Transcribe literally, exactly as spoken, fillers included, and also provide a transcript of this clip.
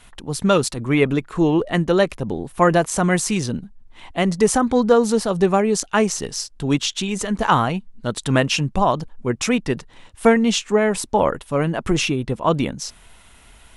was most agreeably cool and delectable for that summer season, and the sample doses of the various ices to which Cheese and I, not to mention Pod, were treated furnished rare sport for an appreciative audience.